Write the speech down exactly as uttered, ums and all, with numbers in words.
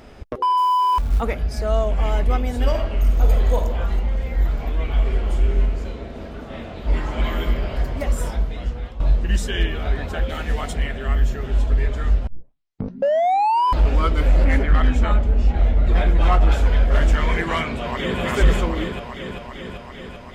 Okay, so uh, do you want me in the middle? Okay, cool. Yes. Could you say uh, you're Tech Nine, you're watching the Andy Roddick Show just for the intro? The what? The Andy Roddick Show? The Andy Roddick Show. All right, Joe, let me run. Audio, audio, audio, audio, audio.